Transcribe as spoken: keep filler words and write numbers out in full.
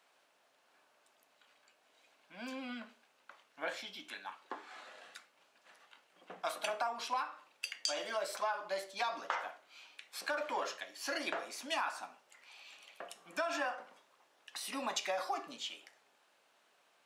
Ммм, восхитительно. Острота ушла, появилась сладость яблочка. С картошкой, с рыбой, с мясом. Даже с рюмочкой охотничьей